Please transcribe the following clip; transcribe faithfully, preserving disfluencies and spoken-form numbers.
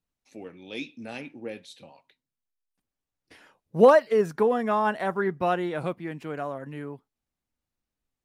for Late Night Reds Talk. What is going on, everybody? I hope you enjoyed all our new